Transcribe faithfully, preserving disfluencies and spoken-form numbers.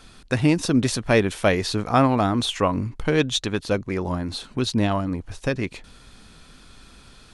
The handsome, dissipated face of Arnold Armstrong, purged of its ugly lines, was now only pathetic.